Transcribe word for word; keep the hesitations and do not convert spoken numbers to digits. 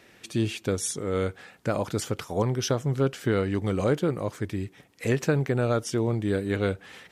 Wichtig, dass äh, da auch das Vertrauen geschaffen wird für junge Leute und auch für die Elterngeneration, die ja ihre